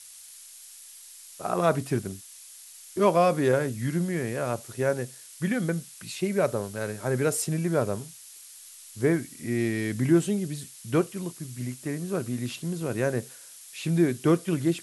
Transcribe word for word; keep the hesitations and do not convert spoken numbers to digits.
Vallahi bitirdim. Yok abi ya yürümüyor ya artık yani biliyorum ben bir şey bir adamım yani hani biraz sinirli bir adamım ve e, biliyorsun ki biz dört yıllık bir birlikteliğimiz var bir ilişkimiz var yani şimdi dört yıl geç